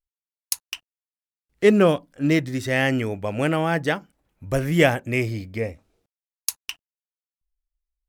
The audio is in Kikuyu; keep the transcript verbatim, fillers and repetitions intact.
Ĩno nĩ ndirica ya nyũmba, mwena wa nja mbathia nĩ hinge.